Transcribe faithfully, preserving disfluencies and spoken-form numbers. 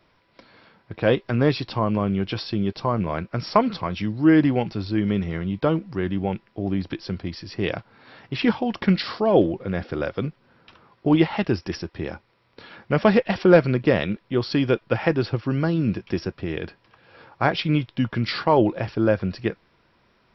Okay, and there's your timeline. You're just seeing your timeline. And sometimes you really want to zoom in here, and you don't really want all these bits and pieces here. If you hold Control and F eleven, all your headers disappear. Now if I hit F eleven again, you'll see that the headers have remained disappeared. I actually need to do Control F eleven to get